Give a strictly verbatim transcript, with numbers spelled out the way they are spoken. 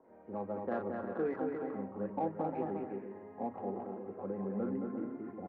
Dans un cadre historique, on pourrait enfin gérer, entre autres, les problèmes de mobilité,